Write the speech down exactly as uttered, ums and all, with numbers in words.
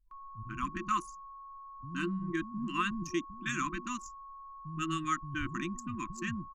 Rabbitas. Den gutten var en skikkelig rabbitas, men han ble flink som voksen.